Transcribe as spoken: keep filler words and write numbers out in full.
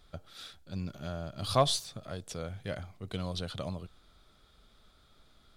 een, uh, een gast uit, uh, ja, we kunnen wel zeggen de andere